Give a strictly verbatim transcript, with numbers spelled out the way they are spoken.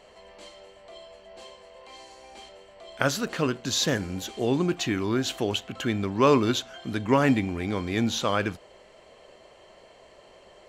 As the cullet descends, all the material is forced between the rollers and the grinding ring on the inside of